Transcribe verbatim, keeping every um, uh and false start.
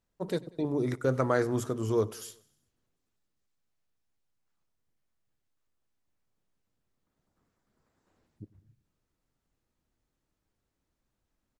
acontece quando ele canta mais música dos outros?